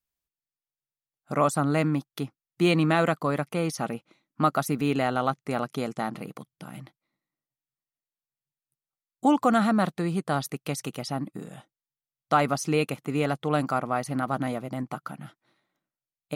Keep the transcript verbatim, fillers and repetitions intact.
Roosan lemmikki, pieni mäyräkoira Keisari, makasi viileällä lattialla kieltään riiputtaen. Ulkona hämärtyi hitaasti keskikesän yö. Taivas liekehti vielä tulenkarvaisena vanajaveden takana.